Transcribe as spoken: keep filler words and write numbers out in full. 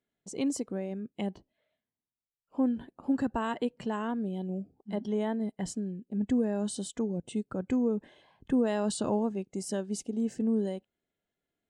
Instagram, at hun, hun kan bare ikke klare mere nu. Mm. At lærerne er sådan, jamen du er også så stor og tyk, og du, du er også så overvægtig, så vi skal lige finde ud af,